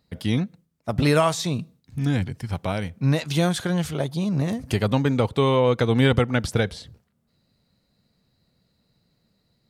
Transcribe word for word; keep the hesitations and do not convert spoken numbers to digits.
Εκεί. Θα πληρώσει. Ναι, ρε, τι θα πάρει. Ναι, δυόμιση χρόνια φυλακή, ναι. Και εκατόν πενήντα οκτώ εκατομμύρια πρέπει να επιστρέψει.